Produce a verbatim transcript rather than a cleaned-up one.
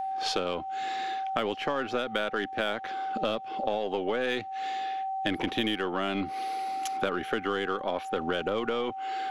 So I will charge that battery pack up all the way and continue to run that refrigerator off the Red Odo